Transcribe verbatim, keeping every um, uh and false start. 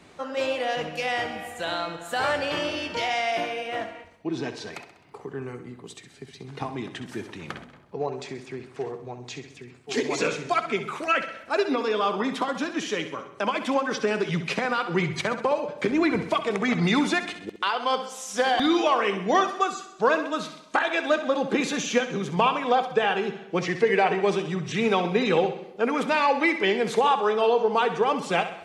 We'll meet again some sunny day. What does that say? Quarter note equals two fifteen. Count me at two fifteen. One, two, three, four, one, two, three, four. Jesus one, two, fucking Christ! I didn't know they allowed retards into Schaefer. Am I to understand that you cannot read tempo? Can you even fucking read music? I'm upset. You are a worthless, friendless, faggot-lipped little piece of shit whose mommy left daddy when she figured out he wasn't Eugene O'Neill, and who is now weeping and slobbering all over my drum set